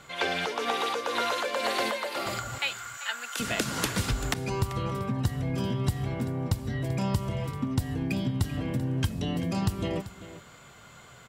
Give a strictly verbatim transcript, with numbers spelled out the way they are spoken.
Hey, I'm Mickey Bear.